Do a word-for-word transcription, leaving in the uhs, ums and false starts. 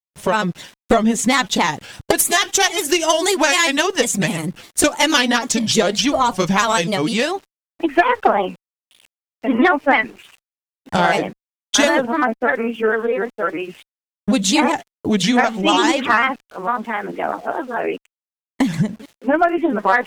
from from his Snapchat. But Snapchat is the only way I know this man. So am I not to judge you off of how I know you? Exactly. There's no sense. All right. I was in my thirties, you were in your thirties. Would you, ha- would you have lied? Passed a long time ago. I was like, nobody's in the bar